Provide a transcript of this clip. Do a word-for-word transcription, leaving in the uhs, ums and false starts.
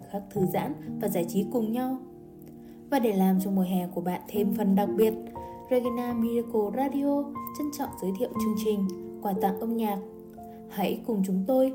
khắc thư giãn và giải trí cùng nhau. Và để làm cho mùa hè của bạn thêm phần đặc biệt, Regina Miracle Radio trân trọng giới thiệu chương trình Quà tặng âm nhạc. Hãy cùng chúng tôi